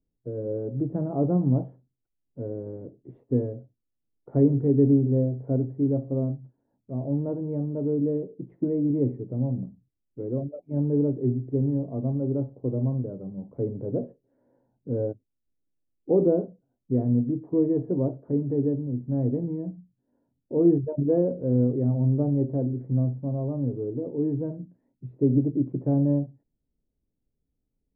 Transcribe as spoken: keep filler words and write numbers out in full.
Ee, bir tane adam var. Ee, işte kayınpederiyle, karısıyla falan. Yani onların yanında böyle iç güvey gibi yaşıyor, tamam mı? Böyle onların yanında biraz ezikleniyor. Adam da biraz kodaman bir adam, o kayınpeder. Ee, O da yani bir projesi var. Kayınpederini ikna edemiyor. O yüzden de e, yani ondan yeterli finansman alamıyor böyle. O yüzden işte gidip iki tane